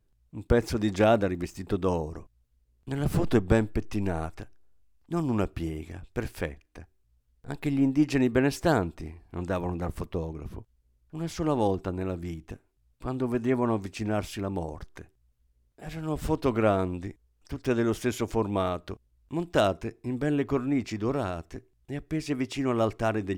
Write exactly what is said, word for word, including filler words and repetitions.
un pezzo di giada rivestito d'oro. Nella foto è ben pettinata, non una piega, perfetta. Anche gli indigeni benestanti non davano dal fotografo. Una sola volta nella vita, quando vedevano avvicinarsi la morte. Erano foto grandi, tutte dello stesso formato, montate in belle cornici dorate e appese vicino all'altare degli